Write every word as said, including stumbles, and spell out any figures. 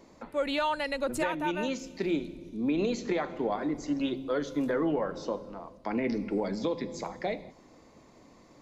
Për jo në negociatave? Ministri, ministri aktual, i cili është nderuar sot në panelin tuaj, Zoti Cakaj,